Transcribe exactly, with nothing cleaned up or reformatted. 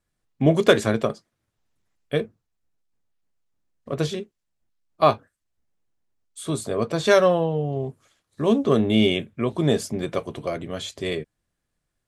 潜ったりされたんですか？え私あ、そうですね。私、あの、ロンドンにろくねん住んでたことがありまして、